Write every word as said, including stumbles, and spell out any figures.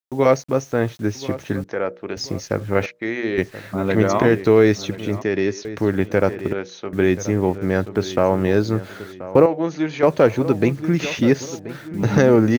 Eu gosto bastante desse tipo de literatura, assim, sabe? Eu acho que ah, que me despertou esse tipo de interesse por literatura sobre desenvolvimento pessoal mesmo. Foram alguns livros de autoajuda bem clichês. Eu li